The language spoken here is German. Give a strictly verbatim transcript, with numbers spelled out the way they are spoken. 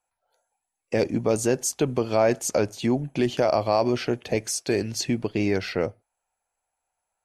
Er übersetzte bereits als Jugendlicher arabische Texte ins Hebräische.